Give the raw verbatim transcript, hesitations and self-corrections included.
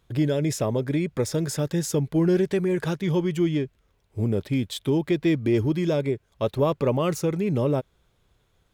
દાગીનાની સામગ્રી પ્રસંગ સાથે સંપૂર્ણ રીતે મેળ ખાતી હોવી જોઈએ. હું નથી ઈચ્છતો કે તે બેહુદી લાગે અથવા પ્રમાણસરની ન લાગે.